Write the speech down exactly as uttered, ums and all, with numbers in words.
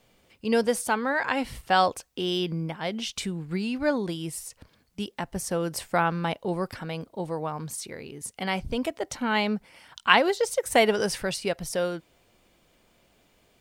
You know, this summer I felt a nudge to re-release the episodes from my Overcoming Overwhelm series. And I think at the time, I was just excited about those first few episodes.